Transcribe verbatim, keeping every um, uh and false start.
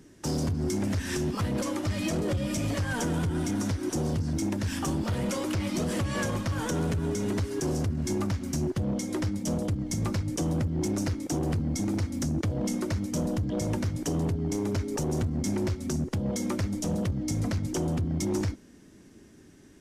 Michael, where you lead us? Oh, Michael, can you help